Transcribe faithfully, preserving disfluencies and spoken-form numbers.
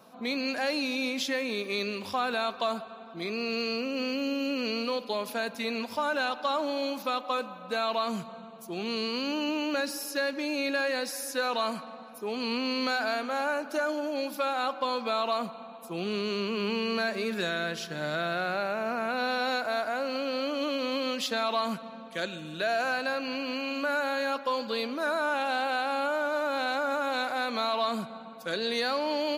من أي شيء خلقه من نطفة خلقه فقدره ثم السبيل يسره ثم أماته فأقبره ثم إذا شاء أنشره كلا لما يقض ما أمره فلينظر